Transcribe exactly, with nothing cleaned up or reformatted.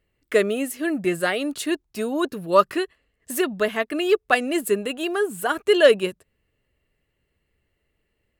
قمیضہ ہنٛد ڈیزاین چھ تیوٗت ووکھٕ ز بہٕ ہیٚکہٕ نہٕ یہ پننہ زندگی منٛز زانٛہہ تہ لٲگتھ۔